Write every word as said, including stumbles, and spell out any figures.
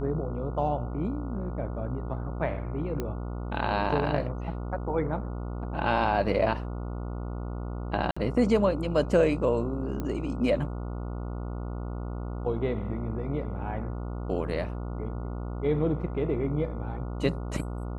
với bộ nhớ to một tí, cả cả điện thoại nó khỏe một tí là được. Cái này À, nó cắt cắt cấu hình lắm. à thế à? À thế thế nhưng mà nhưng mà chơi có dễ bị nghiện không? Ôi game dễ, dễ nghiện mà anh. Ồ thế à? Game, game nó được thiết kế để gây nghiện mà anh. Chết.